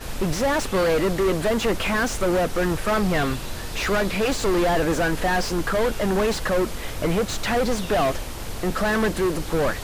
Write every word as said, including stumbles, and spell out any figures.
Exasperated, the adventurer cast the weapon from him, shrugged hastily out of his unfastened coat and waistcoat, and hitched tight his belt, and clambered through the port.